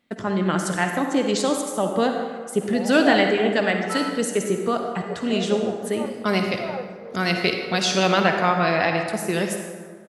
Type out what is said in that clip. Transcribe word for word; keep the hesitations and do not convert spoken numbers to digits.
prendre mes mensurations. Il y a des choses qui sont pas... C'est plus dur dans l'intégrer comme habitude puisque c'est pas à tous les jours, tu sais. En effet. En effet. Moi, je suis vraiment d'accord avec toi. C'est vrai que